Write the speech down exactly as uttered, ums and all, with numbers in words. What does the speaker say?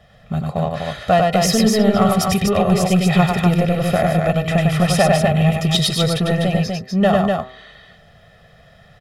my call. But as soon as you're in office, people always think you have to be available for everybody twenty-four seven, and you have to just work to their things. No.